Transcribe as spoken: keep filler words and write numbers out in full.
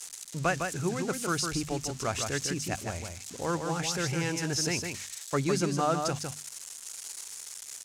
But, but who were the first people to brush their teeth that way, or wash their hands in a sink, or use a mug to